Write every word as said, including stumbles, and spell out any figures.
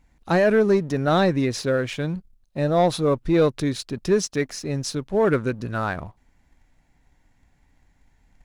I utterly deny the assertion, and also appeal to statistics in support of the denial.